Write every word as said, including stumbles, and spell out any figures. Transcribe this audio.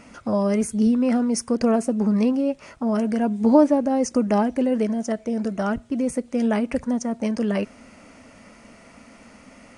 और इस घी में हम इसको थोड़ा सा भूनेंगे। और अगर आप बहुत ज़्यादा इसको डार्क कलर देना चाहते हैं तो डार्क भी दे सकते हैं, लाइट रखना चाहते हैं तो लाइट।